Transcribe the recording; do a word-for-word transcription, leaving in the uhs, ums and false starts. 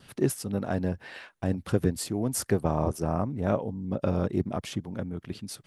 ist, sondern eine, ein Präventionsgewahrsam, ja, um äh, eben Abschiebung ermöglichen zu